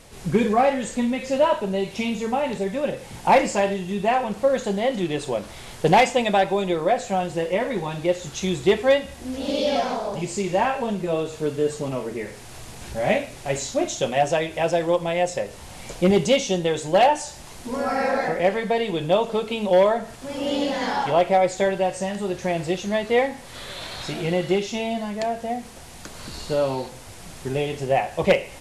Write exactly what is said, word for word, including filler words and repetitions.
Good writers can mix it up and they change their mind as they're doing it. I decided to do that one first and then do this one. The nice thing about going to a restaurant is that everyone gets to choose different meals. You see, that one goes for this one over here. Right? I switched them as I, as I wrote my essay. In addition, there's less work for everybody with no cooking or cleanup. You like how I started that sentence with a transition right there? See, in addition, I got it there. So, related to that. Okay.